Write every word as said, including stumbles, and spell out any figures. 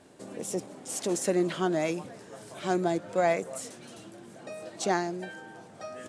It's a, still selling honey, homemade bread, jam.